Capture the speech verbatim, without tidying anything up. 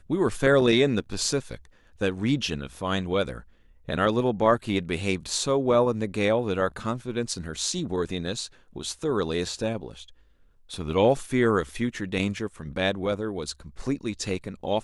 We were fairly in the Pacific, that region of fine weather, and our little barkie had behaved so well in the gale that our confidence in her seaworthiness was thoroughly established, so that all fear of future danger from bad weather was completely taken off